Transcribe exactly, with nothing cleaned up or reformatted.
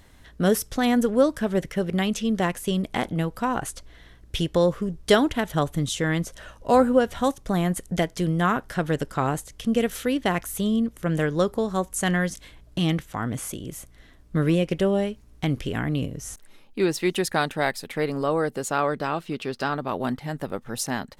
Most plans will cover the COVID nineteen vaccine at no cost. People who don't have health insurance or who have health plans that do not cover the cost can get a free vaccine from their local health centers and pharmacies. Maria Godoy, N P R News. U S futures contracts are trading lower at this hour. Dow futures down about one-tenth of a percent.